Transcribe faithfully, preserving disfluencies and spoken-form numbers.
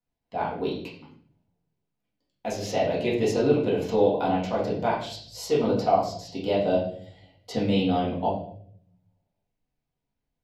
that week. As I said, I give this a little bit of thought and I try to batch similar tasks together to mean I'm op